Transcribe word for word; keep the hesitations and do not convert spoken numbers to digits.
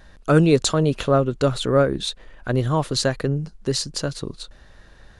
Only a tiny cloud of dust arose, and in half a second this had settled.